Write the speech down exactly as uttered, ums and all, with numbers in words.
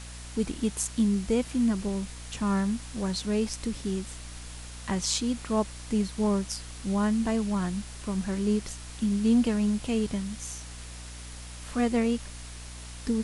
with its indefinable charm, was raised to his, as she dropped these words one by one from her lips in lingering cadence. Frederick